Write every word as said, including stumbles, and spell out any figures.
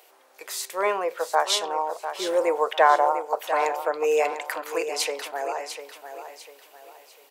Extremely professional. He really worked out a, a plan for me and it completely changed my life.